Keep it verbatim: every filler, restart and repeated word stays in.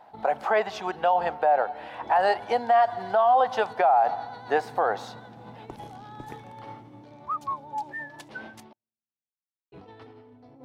But I pray that you would know him better. And that in that knowledge of God, this verse,